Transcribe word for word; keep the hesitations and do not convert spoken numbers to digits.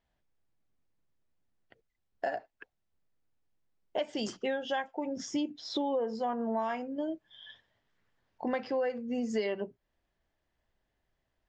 É assim, eu já conheci pessoas online, como é que eu hei de dizer?